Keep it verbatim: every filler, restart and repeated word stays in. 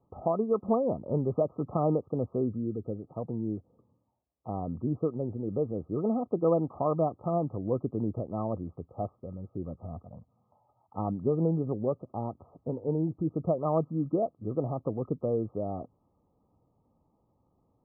part of your plan. And this extra time it's going to save you because it's helping you um, do certain things in your business, you're going to have to go ahead and carve out time to look at the new technologies, to test them and see what's happening. Um, you're going to need to look at, in any piece of technology you get, you're going to have to look at those uh,